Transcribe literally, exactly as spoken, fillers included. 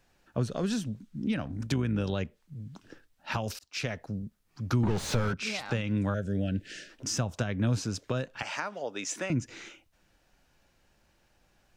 I was, I was just, you know, doing the like health check Google search yeah. thing where everyone self-diagnoses, but I have all these things.